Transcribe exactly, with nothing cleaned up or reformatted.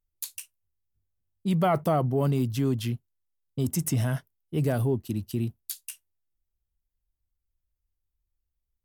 Ibe atọ abụọ na-eji oji, n'etiti ha ị ga-ahụ okirikiri.